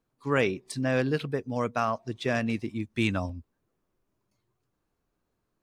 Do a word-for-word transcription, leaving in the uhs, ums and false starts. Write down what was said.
great to know a little bit more about the journey that you've been on.